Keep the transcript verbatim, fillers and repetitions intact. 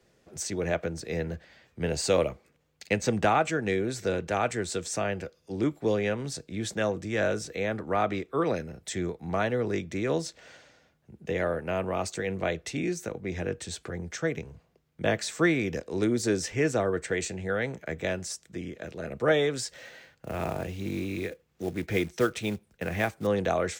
Let's see what happens in Minnesota. In some Dodger news, the Dodgers have signed Luke Williams, Yusniel Diaz, and Robbie Erlin to minor league deals. They are non-roster invitees that will be headed to spring trading. Max Fried loses his arbitration hearing against the Atlanta Braves. Uh, he will be paid thirteen point five million dollars